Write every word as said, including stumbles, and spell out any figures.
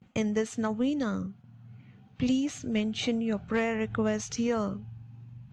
in this novena. Please mention your prayer request here.